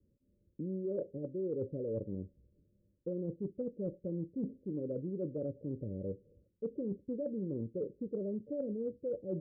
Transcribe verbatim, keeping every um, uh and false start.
Io adoro Salerno, è una città che ha tantissimo da dire e da raccontare e che inspiegabilmente si trova ancora molto ai